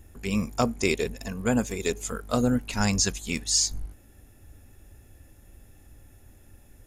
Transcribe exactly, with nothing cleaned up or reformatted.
being updated and renovated for other kinds of use.